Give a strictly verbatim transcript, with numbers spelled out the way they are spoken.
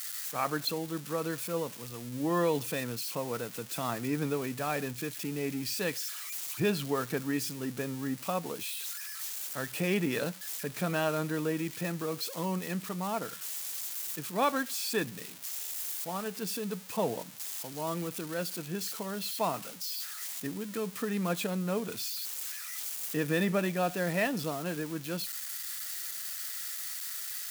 Robert's older brother Philip was a world-famous poet at the time. Even though he died in fifteen eighty-six, his work had recently been republished. Arcadia had come out under Lady Pembroke's own imprimatur. If Robert Sidney wanted to send a poem along with the rest of his correspondence, it would go pretty much unnoticed. If anybody got their hands on it, it would just